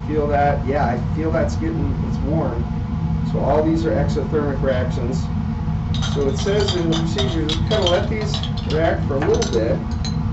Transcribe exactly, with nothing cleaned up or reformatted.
Feel that? Yeah, I feel that's getting, it's warm. So all these are exothermic reactions. So it says in the procedure, just kind of let these react for a little bit.